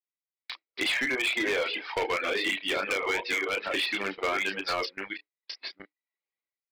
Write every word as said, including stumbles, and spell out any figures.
Ich fühle mich geehrt, Frau Banassi, die anderweitige Verpflichtungen wahrnehmen haben.